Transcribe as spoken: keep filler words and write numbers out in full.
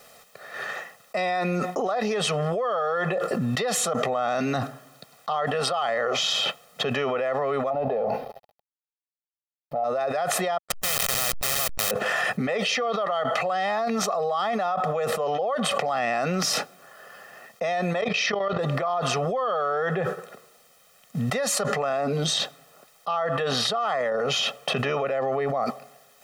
And let his word discipline our desires to do whatever we want to do. Well, that, that's the application. Make sure that our plans line up with the Lord's plans, and make sure that God's word disciplines our desires to do whatever we want.